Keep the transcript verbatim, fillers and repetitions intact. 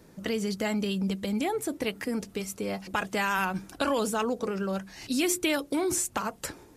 treizeci de ani de independență, trecând peste partea roză a lucrurilor, este un stat